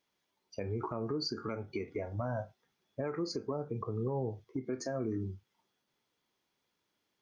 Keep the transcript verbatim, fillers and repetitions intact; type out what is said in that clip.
ฉันมีความรู้สึกรังเกียจอย่างมากและรู้สึกว่าเป็นคนโง่ที่พระเจ้าลืม